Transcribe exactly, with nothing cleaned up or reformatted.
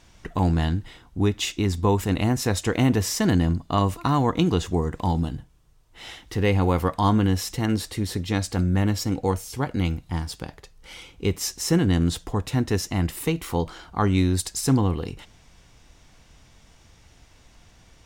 omen, which is both an ancestor and a synonym of our English word omen. Today, however, ominous tends to suggest a menacing or threatening aspect. Its synonyms, portentous and fateful, are used similarly.